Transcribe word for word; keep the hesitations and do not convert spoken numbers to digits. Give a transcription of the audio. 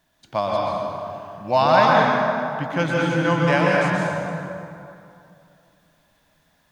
Pause. Why? Because there's no downside.